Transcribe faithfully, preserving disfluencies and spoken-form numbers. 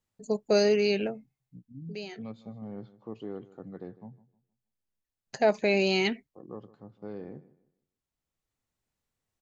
Cocodrilo. Mm, Bien. No se me había ocurrido el cangrejo. Café, bien. Color café.